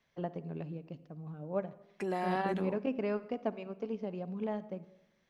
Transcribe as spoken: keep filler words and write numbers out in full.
la tecnología que estamos ahora. O sea, primero Claro. que creo que también utilizaríamos la tecnología